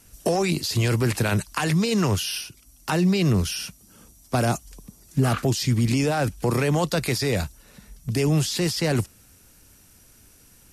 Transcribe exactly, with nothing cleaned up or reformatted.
Hoy, señor Beltrán, al menos, al menos, para la posibilidad, por remota que sea, de un cese al